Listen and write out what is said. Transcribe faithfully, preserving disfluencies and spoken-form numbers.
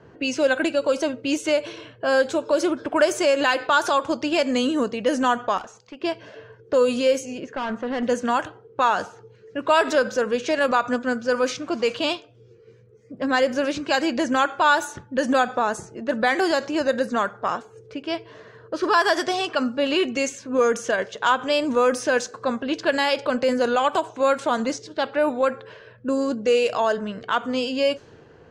Piece हो, लकड़ी का कोई सा भी पीस से, कोई से भी टुकड़े से लाइट पास आउट होती है? नहीं होती, डज नॉट पास। ठीक है, तो ये इसका आंसर है does not pass. Record your observation, अब आपने अपने ऑब्जर्वेशन को देखें। हमारी ऑब्जर्वेशन क्या थी? Does not pass, does not pass, इधर बैंड हो जाती है, उधर डज नॉट पास। ठीक है, उसके बाद आ जाते हैं कंप्लीट दिस वर्ड सर्च। आपने इन वर्ड सर्च को कंप्लीट करना है। It contains a lot of word from this chapter, what do they all mean. आपने ये